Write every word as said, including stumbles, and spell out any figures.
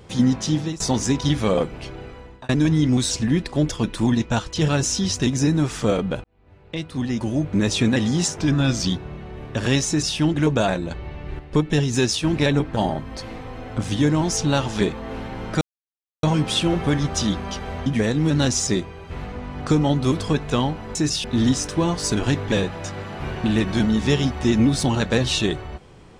définitive et sans équivoque. Anonymous lutte contre tous les partis racistes et xénophobes. Et tous les groupes nationalistes nazis. Récession globale. Paupérisation galopante. Violence larvée. Corruption politique. Duel menacé. Comme en d'autres temps, c'est sûr, l'histoire se répète. Les demi-vérités nous sont rabâchées.